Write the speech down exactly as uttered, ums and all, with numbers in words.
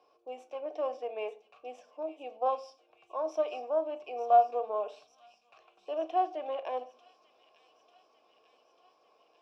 with Demet Özdemir, with whom he was also involved in love rumors. Demet Özdemir and